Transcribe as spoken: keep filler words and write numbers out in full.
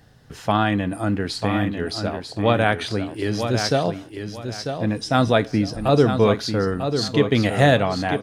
Define and understand yourself. Understand what actually yourself. is what the self? Is the self? And it sounds like these and other books like are skipping books ahead on that.